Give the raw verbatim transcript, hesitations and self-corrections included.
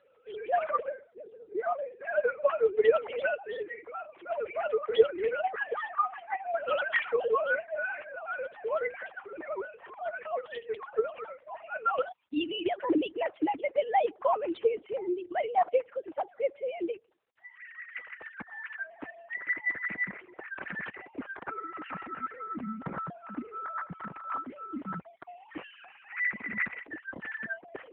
ఈ వీడియో కానీ మీకు నచ్చినట్లయితే లైక్ కామెంట్ షేర్ చేయండి. మరిన్ని అప్డేట్స్ కోసం సబ్స్క్రైబ్ చేయండి.